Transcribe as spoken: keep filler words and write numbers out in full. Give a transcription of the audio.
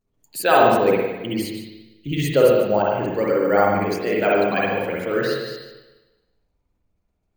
Sounds like he's he just doesn't want his brother around because, hey, that was my girlfriend first.